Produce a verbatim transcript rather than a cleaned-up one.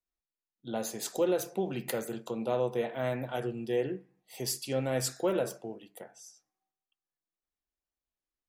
Las Escuelas Públicas del Condado de Anne Arundel gestiona escuelas públicas.